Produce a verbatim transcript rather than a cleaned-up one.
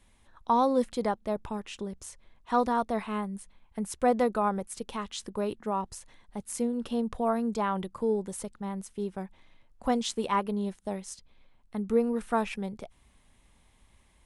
All lifted up their parched lips, held out their hands, and spread their garments to catch the great drops that soon came pouring down to cool the sick man's fever, quench the agony of thirst, and bring refreshment